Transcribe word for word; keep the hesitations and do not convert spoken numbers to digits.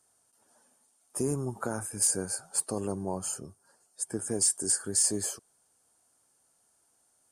Τι μου κάθισες στο λαιμό σου, στη θέση της χρυσής σου;